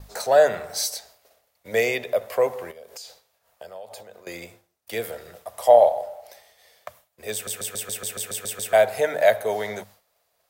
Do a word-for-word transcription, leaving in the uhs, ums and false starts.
cleansed, made appropriate, and ultimately given a call. And his had him echoing the